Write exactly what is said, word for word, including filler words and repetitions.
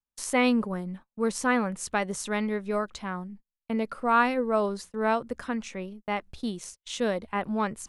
sanguine, were silenced by the surrender of Yorktown, and a cry arose throughout the country that peace should at once